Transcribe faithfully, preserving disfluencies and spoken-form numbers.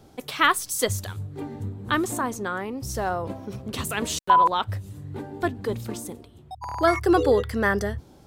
The caste system. I'm a size nine, so guess I'm shit out of luck. But good for Cindy. Welcome aboard, Commander.